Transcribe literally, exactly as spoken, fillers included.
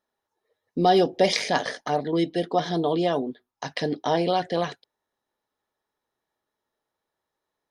Mae o bellach ar lwybr gwahanol iawn ac yn ailadeiladol.